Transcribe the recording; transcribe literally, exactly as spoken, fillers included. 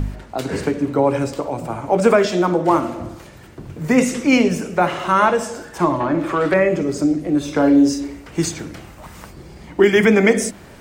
uh, the perspective God has to offer. Observation number one. This is the hardest time for evangelism in Australia's history. We live in the midst